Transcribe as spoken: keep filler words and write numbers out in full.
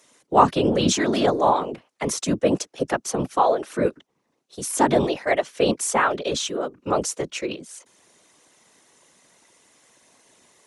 Walking leisurely along and stooping to pick up some fallen fruit, he suddenly heard a faint sound issue amongst the trees.